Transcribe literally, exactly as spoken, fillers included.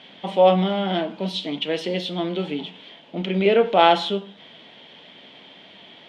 de uma forma consistente. Vai ser esse o nome do vídeo. Um primeiro passo